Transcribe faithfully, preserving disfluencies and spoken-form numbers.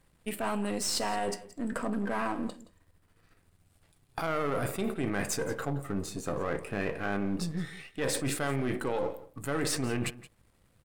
you found those shared and common ground? Uh, I think we met at a conference, is that right, Kate? And mm-hmm. yes, we found we've got very similar interests